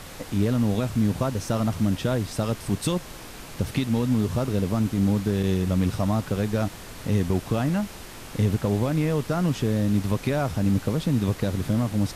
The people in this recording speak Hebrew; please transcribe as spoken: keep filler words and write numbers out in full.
יהיה לנו אורח מיוחד, השר נחמן שי, שר התפוצות, תפקיד מאוד מיוחד, רלוונטי מאוד uh, למלחמה כרגע uh, באוקראינה, uh, וכמובן יהיה אותנו שנתווכח, אני מקווה שנתווכח, לפעמים אנחנו מסכימים